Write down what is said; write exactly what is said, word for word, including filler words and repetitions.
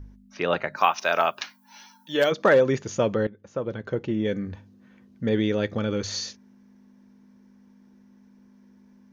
feel like I coughed that up. Yeah, it was probably at least a sub, or, a sub and a cookie, and maybe like one of those